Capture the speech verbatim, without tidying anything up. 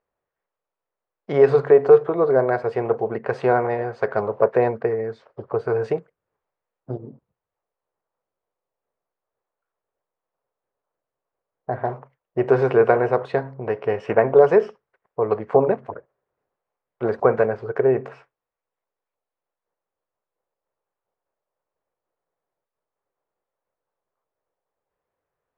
Y esos créditos pues los ganas haciendo publicaciones, sacando patentes y cosas así. Y- Ajá. Y entonces les dan esa opción de que si dan clases o lo difunden, les cuentan esos créditos.